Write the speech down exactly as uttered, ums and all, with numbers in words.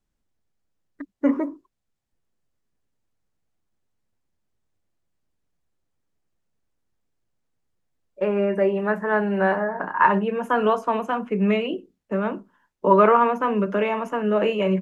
إيه زي مثلا آه، اجيب مثلا الوصفة مثلا في دماغي، تمام، واجربها مثلا بطريقة مثلا اللي هو ايه يعني